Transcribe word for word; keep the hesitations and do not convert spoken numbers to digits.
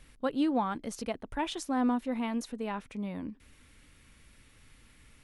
What you want is to get the precious lamb off your hands for the afternoon.